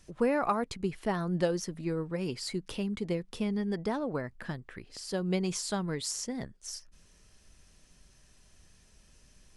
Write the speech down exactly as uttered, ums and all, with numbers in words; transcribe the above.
Where are to be found those of your race who came to their kin in the Delaware country so many summers since?